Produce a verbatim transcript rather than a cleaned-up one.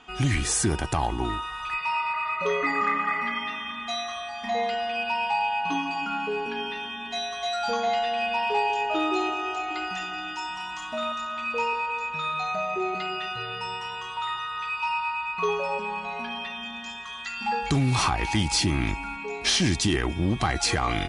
绿色的道路。东海沥青，世界五百强